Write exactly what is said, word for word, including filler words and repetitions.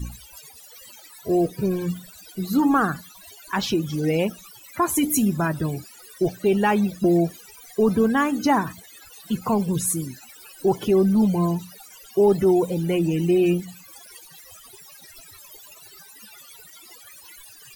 Òkun, Zuma, Àṣejìrẹ́, Fásitì Ìbàdàn, Òkè-Láyípo, Odò Niger, Ìkọgùsì, Òkè Olúmọ, Odò Ẹlẹ́yẹlé.